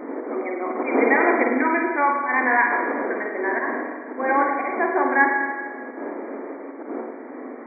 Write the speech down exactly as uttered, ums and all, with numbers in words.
comiendo. El primero que no me gustó para nada, absolutamente nada, fueron estas sombras